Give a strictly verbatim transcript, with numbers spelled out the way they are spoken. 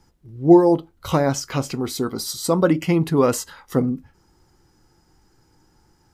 world-class customer service. Somebody came to us from